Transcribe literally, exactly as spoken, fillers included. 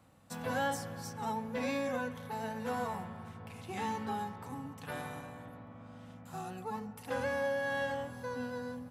Brazos aún miro el reloj, queriendo encontrar algo entre